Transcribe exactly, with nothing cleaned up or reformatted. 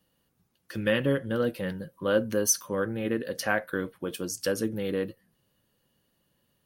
Commander Milliken led this coordinated attack group which was designated